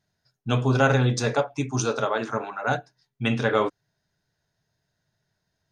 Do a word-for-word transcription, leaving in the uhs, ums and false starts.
No podrà realitzar cap tipus de treball remunerat mentre gaudeixi